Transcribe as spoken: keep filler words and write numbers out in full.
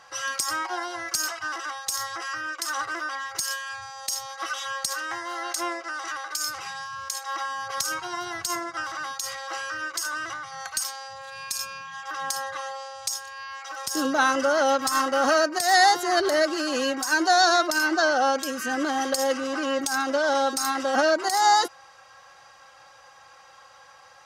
बांधो बांधो देश लगी बांधो बांधो दिस में लगी बांधो बांधो देश